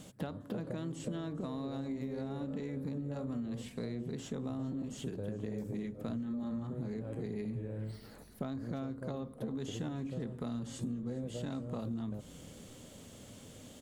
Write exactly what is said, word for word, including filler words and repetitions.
Tapta Kanchana Gaurangirade Vrindavanashri Vishavanusita Devi Panamama Haripe Vakha Kalpta Vishakripa Snivesha Padnam